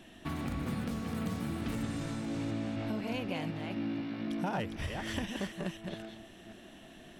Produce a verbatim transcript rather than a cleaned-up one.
Oh, hey again, Nick. Hi. Yeah.